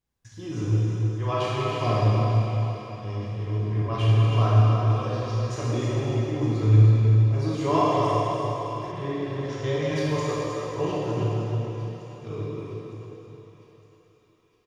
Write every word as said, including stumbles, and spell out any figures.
Pesquisa, eu acho muito válido. É, eu eu acho muito válido, porque a gente tem que saber como que usa, né. Mas os jovens, ele eles querem resposta pronta, né. Do